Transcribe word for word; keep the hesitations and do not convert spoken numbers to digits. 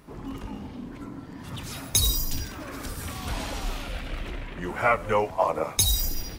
You have no honor.